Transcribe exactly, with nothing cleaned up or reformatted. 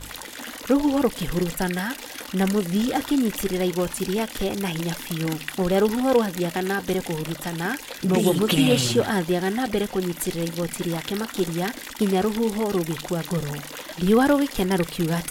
Rũhuho rũkĩhurutana na Muthii akĩnyitirĩra igoti rĩake na hinya biũ. Ũrĩa rũhuho rwathiaga na mbere kũhurutana noguo Muthii ũcio athiaga na mbere kũnyitirĩra igoti rĩake makĩria nginya rũhuho rũgĩkua ngoro. Riũa rũgĩkena rũkiuga